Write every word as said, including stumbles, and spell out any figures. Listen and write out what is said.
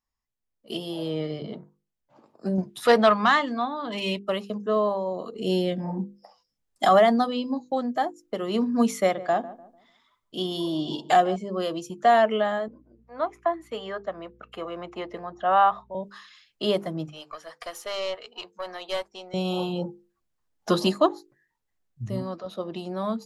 eh, mm, fue normal, ¿no? Eh, por ejemplo, em, ahora no vivimos juntas, pero vivimos muy cerca y a veces voy a visitarla. No es tan seguido también porque obviamente yo tengo un trabajo y ella también tiene cosas que hacer. Y bueno, ya tiene dos hijos, Ujú. tengo dos sobrinos.